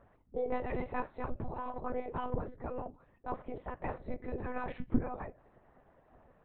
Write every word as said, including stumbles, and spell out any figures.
Il allait sortir pour rendre les mains brusquement lorsqu'il s'aperçut que Deloche pleurait.